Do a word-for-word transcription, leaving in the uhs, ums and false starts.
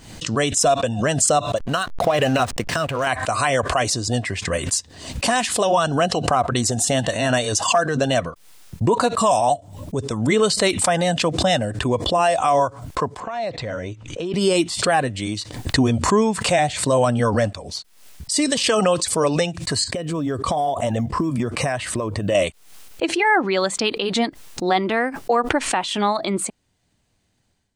rates up and rents up, but not quite enough to counteract the higher prices and interest rates. Cash flow on rental properties in Santa Ana is harder than ever. Book a call with the Real Estate Financial Planner to apply our proprietary eighty-eight strategies to improve cash flow on your rentals. See the show notes for a link to schedule your call and improve your cash flow today. If you're a real estate agent, lender, or professional in